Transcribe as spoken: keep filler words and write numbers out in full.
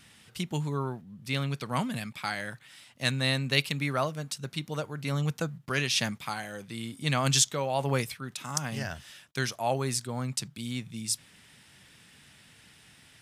people who are dealing with the Roman Empire, and then they can be relevant to the people that were dealing with the British Empire, the, you know, and just go all the way through time. Yeah. There's always going to be these